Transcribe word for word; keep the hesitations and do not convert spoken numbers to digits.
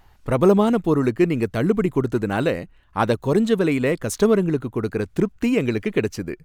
பிரபலமான பொருளுக்கு நீங்க தள்ளுபடி கொடுத்ததுனால அத குறைஞ்ச விலையில கஸ்டமருங்களுக்கு கொடுக்கற திருப்தி எங்களுக்கு கிடைச்சுது.